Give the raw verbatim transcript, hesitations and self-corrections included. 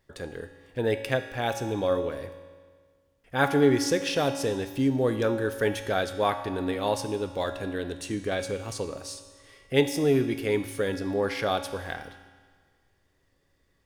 bartender, and they kept passing them our way. After maybe six shots in, a few more younger French guys walked in, and they also knew the bartender and the two guys who had hustled us. Instantly we became friends and more shots were had.